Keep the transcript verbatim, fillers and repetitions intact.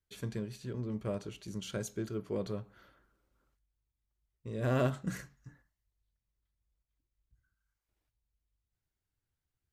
Ich finde den richtig unsympathisch, diesen scheiß Bildreporter. Ja.